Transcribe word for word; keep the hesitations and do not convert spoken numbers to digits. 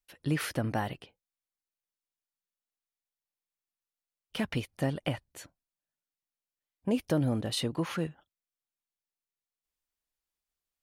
Lichtenberg. Kapitel ett. nittonhundratjugosju.